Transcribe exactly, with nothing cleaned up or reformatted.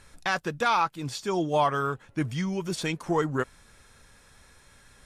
At the dock in Stillwater, the view of the Saint Croix River